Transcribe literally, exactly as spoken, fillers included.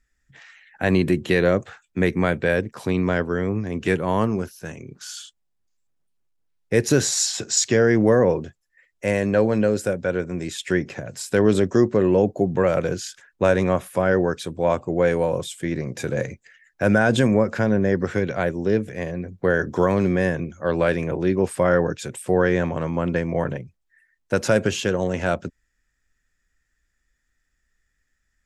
I need to get up, make my bed, clean my room, and get on with things. It's a s- scary world, and no one knows that better than these street cats. There was a group of local brothers lighting off fireworks a block away while I was feeding today. Imagine what kind of neighborhood I live in where grown men are lighting illegal fireworks at four a.m. on a Monday morning. That type of shit only happens